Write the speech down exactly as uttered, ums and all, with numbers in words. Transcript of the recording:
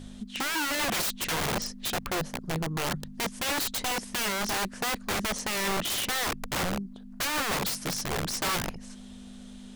"Your modest choice," she presently remarked, "that those two things are exactly the same shape and almost the same size."